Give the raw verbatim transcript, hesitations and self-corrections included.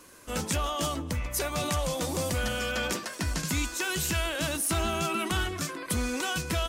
جان تبلا